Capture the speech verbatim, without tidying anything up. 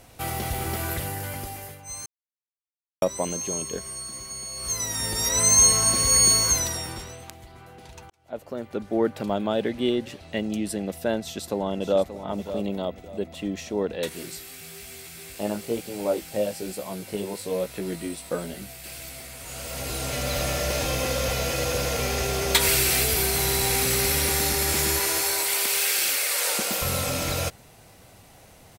Up on the jointer. I've clamped the board to my miter gauge, and using the fence just to line it up, I'm cleaning up the two short edges. And I'm taking light passes on the table saw to reduce burning.